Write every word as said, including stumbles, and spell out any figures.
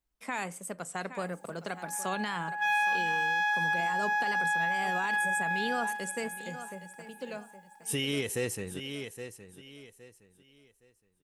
se hace pasar por, por otra persona, eh, como que adopta la personalidad de Bart, se hace amigos. Ese es ese es el capítulo. Sí, es ese. Sí, es ese. Sí, es ese. Sí, es ese.